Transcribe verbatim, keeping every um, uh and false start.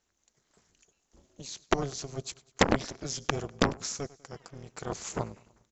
использовать пульт сбербокса как микрофон